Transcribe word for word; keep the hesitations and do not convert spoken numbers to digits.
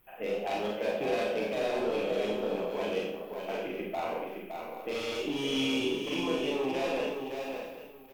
eh, a nuestra ciudad en cada uno de los eventos en los cuales participamos. Eh, y seguimos en un gran